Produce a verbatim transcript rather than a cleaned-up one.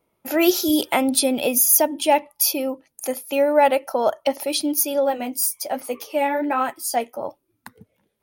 Every heat engine is subject to the theoretical efficiency limits of the Carnot cycle.